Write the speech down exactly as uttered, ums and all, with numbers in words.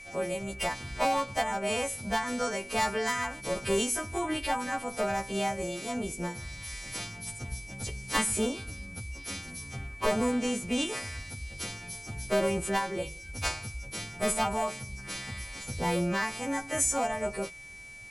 polémica otra vez dando de qué hablar porque hizo pública una fotografía de ella misma. Así, con un disbig, pero inflable. Por favor, la imagen atesora lo que